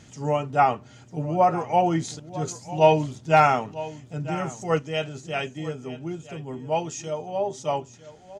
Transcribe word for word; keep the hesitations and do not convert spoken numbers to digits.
It's run down. The water always just flows down. And therefore that is the idea of the wisdom of Moshe also,